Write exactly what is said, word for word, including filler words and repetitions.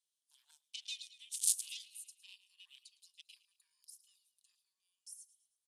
And there's, there's science to back that up in terms of the chemicals, the, the hormones